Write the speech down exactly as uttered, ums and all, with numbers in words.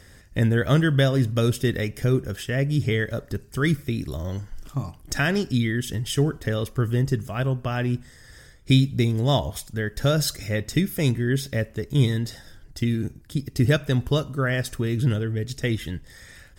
and their underbellies boasted a coat of shaggy hair up to three feet long. Huh. Tiny ears and short tails prevented vital body heat being lost. Their tusks had two fingers at the end to keep, to help them pluck grass, twigs, and other vegetation.